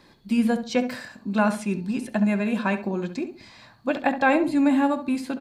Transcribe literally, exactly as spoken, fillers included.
These are check glass seal beads and they are very high quality. But at times you may have a piece or